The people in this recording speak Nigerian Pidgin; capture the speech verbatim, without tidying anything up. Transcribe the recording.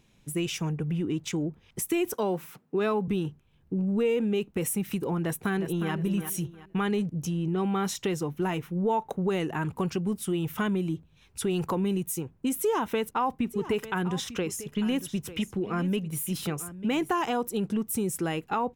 W H O, state of well-being wey make person fit understand im ability, manage the normal stress of life, work well and contribute to im family, to im community. E still affect how people take handle stress, relate with people and make decisions. Mental health include things like how